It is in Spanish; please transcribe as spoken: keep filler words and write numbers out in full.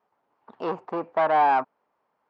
este, para